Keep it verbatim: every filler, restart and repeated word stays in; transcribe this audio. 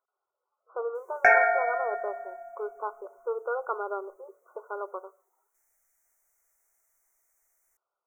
Se alimenta de una amplia gama de peces, crustáceos, sobre todo camarones y cefalópodos.